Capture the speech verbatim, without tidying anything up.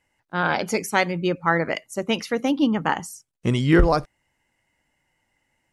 uh, it's exciting to be a part of it. So thanks for thinking of us. In a year like